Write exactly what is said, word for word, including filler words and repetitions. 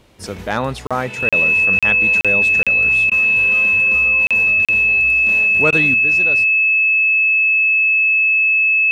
It's a Balance Ride Trailers from Happy Trails Trailers. Whether you visit us